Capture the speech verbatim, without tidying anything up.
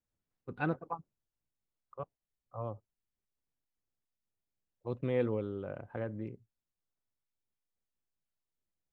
كنت انا طبعا. اه. اه. هوت ميل والحاجات دي.